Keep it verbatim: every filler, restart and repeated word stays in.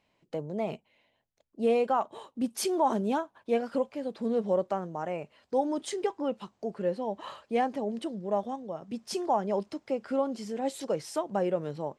때문에 얘가 "헉, 미친 거 아니야? 얘가 그렇게 해서 돈을 벌었다는 말에 너무 충격을 받고 그래서 얘한테 엄청 뭐라고 한 거야. 미친 거 아니야? 어떻게 그런 짓을 할 수가 있어? 막 이러면서